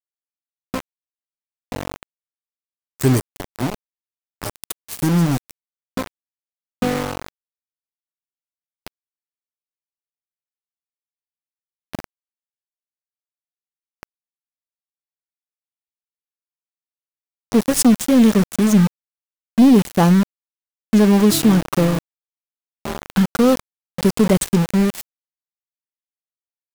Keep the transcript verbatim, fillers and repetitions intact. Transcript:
Pour ressentir l'érotisme, nous les femmes, nous avons reçu un corps, un corps doté d'attributs